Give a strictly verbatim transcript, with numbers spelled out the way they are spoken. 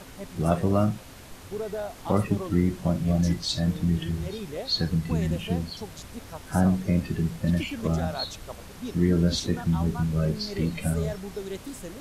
Lavalan forty-three point one eight centimeters, seventeen inches, hand-painted and finished glass, realistic and wooden lights, decals.